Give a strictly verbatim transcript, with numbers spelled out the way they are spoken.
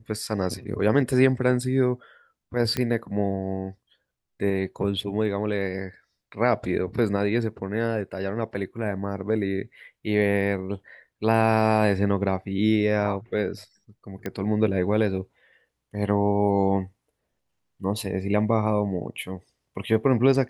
pues tan así. Obviamente siempre han sido pues cine como de consumo, digámosle, rápido. Pues nadie se pone a detallar una película de Marvel y, y ver la escenografía, o pues como que todo el mundo le da igual eso. Pero no sé, si le han bajado mucho. Porque yo, por ejemplo, esa